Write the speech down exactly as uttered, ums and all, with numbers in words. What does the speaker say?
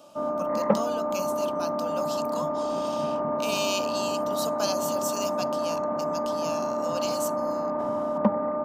porque todo lo que es dermatológico, eh, incluso para hacerse desmaquilla, desmaquilladores,